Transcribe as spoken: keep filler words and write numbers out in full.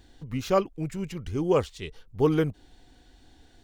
বিশাল উঁচু উঁচু ঢেউ আসছে, বললেন